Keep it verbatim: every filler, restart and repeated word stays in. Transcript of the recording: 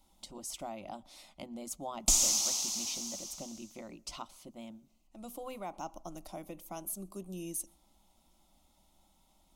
to Australia, and there's widespread recognition that it's going to be very tough for them. And before we wrap up on the COVID front, some good news